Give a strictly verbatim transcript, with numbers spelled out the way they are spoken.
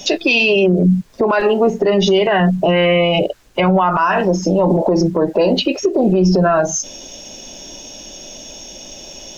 acho que, que uma língua estrangeira é, é um a mais, assim, alguma coisa importante? O que, que você tem visto nas...